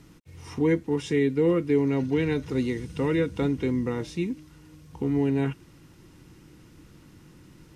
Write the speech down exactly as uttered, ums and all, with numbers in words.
Fue poseedor de una buena trayectoria tanto en Brasil como en Argentina.